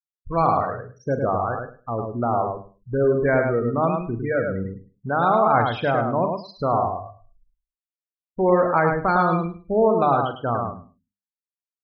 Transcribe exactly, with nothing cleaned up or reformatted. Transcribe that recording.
Try, said I, out loud, though there were none to hear me. Now I shall not starve. For I found four large guns.